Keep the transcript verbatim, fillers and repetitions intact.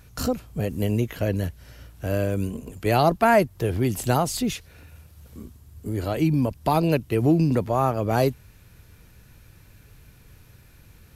Wir konnten ihn nicht können, ähm, bearbeiten, weil es nass ist. Ich habe immer gebannt, die wunderbaren Weiden.